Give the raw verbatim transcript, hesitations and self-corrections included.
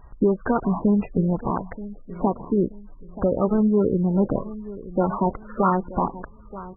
You've got a hinge in your back, said he. They open you in the middle. Your head flies back.